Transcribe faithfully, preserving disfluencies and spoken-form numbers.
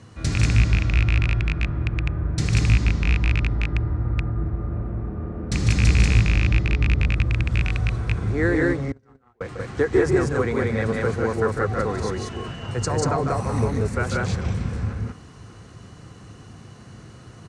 Here, here you quit. There is, there is no quitting in Naval Special Warfare Preparatory School. It's all, it's all about being professional.